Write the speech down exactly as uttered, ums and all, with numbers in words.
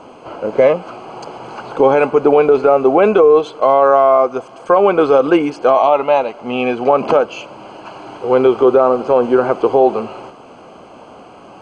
Okay, let's go ahead and put the windows down. The windows are uh, the front windows at least are automatic, meaning it's one touch. The windows go down on its own. You don't have to hold them.